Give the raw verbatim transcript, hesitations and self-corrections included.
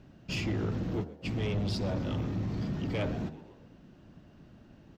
here, which means that um, you got